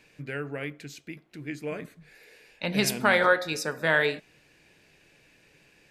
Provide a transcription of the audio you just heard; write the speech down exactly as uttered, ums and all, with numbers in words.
their right to speak to his life. And his and, priorities are very